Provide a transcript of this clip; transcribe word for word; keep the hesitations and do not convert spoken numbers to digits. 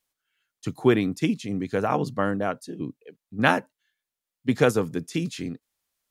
to quitting teaching because I was burned out too. Not because of the teaching.